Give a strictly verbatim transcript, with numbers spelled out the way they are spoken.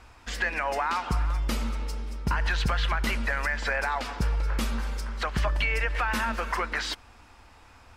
In a while, I just brush my teeth and rinse it out. So fuck it if I have a crooked